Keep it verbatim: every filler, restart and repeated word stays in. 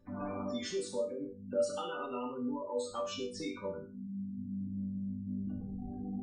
Die Schlussfolgerung, dass alle Alarme nur aus Abschnitt C kommen.